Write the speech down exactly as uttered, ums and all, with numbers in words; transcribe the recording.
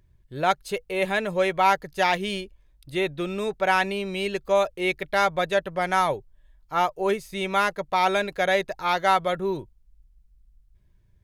लक्ष्य एहन होयबाक चाही जे दुनू प्राणी मिल कऽ एकटा बजट बनाउ आ ओहि सीमाक पालन करैत आगाँ बढ़ू।